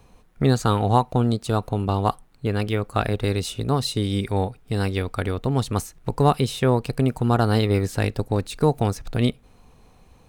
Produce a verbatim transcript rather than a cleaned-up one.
皆さんおはこんにちは、こんばんは。柳岡 エルエルシー の シーイーオー 柳岡亮と申します。僕は一生お客に困らないウェブサイト構築をコンセプトに